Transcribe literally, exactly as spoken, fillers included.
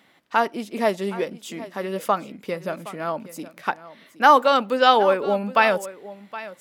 他一一开始就是远距，他就是放影片上去，然后我们自己看。然后我根本不知道我我们班有